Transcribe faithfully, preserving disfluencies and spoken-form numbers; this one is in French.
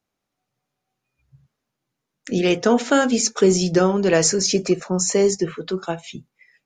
Il est enfin vice-président de la Société française de photographie.